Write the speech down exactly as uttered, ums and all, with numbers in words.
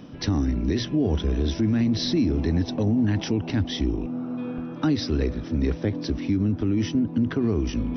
time, this water has remained sealed in its own natural capsule, isolated from the effects of human pollution and corrosion.